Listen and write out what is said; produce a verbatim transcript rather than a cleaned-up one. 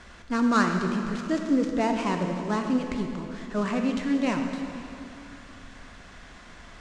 Now mind, if you persist in this bad habit of laughing at people, I will have you turned out.